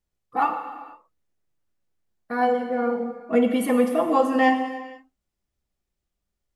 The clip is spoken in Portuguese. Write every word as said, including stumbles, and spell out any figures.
Qual? Ah, legal. One Piece é muito famoso, né?